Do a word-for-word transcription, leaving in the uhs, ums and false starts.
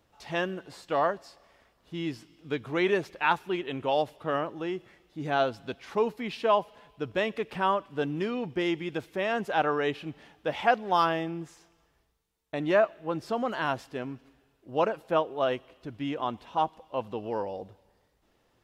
ten starts. He's the greatest athlete in golf currently. He has the trophy shelf, the bank account, the new baby, the fans' adoration, the headlines. And yet, when someone asked him what it felt like to be on top of the world,